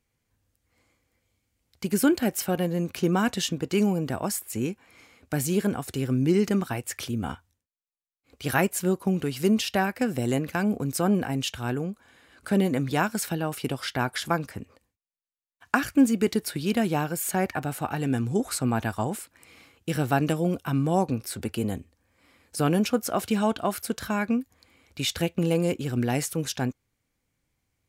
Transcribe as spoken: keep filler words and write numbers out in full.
Die gesundheitsfördernden klimatischen Bedingungen der Ostsee basieren auf deren mildem Reizklima. Die Reizwirkung durch Windstärke, Wellengang und Sonneneinstrahlung können im Jahresverlauf jedoch stark schwanken. Achten Sie bitte zu jeder Jahreszeit, aber vor allem im Hochsommer darauf, Ihre Wanderung am Morgen zu beginnen, Sonnenschutz auf die Haut aufzutragen, die Streckenlänge Ihrem Leistungsstand